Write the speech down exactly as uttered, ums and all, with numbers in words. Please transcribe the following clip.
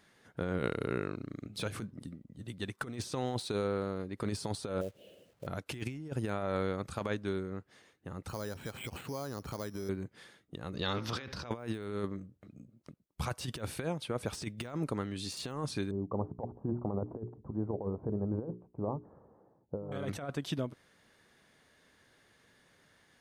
Euh, il faut, il y a des, il y a des connaissances, euh, des connaissances à, à acquérir. Il y a un travail de, il y a un travail à faire sur soi. Il y a un travail de, de il y a un, il y a un vrai travail euh, pratique à faire. Tu vois, faire ses gammes comme un musicien, c'est comme un sportif, comme un athlète qui tous les jours euh, fait les mêmes gestes. Tu vois. Euh, la Karate Kid un peu.